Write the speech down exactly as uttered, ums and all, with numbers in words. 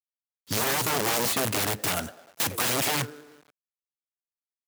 You're the ones who get it done. The Grainger